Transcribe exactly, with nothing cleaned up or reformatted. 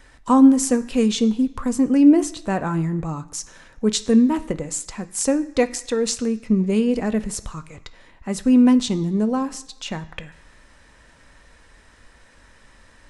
On this occasion he presently missed that iron box, which the Methodist had so dexterously conveyed out of his pocket, as we mentioned in the last chapter.